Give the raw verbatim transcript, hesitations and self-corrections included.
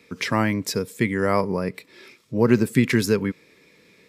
We're trying to figure out like what are the features that we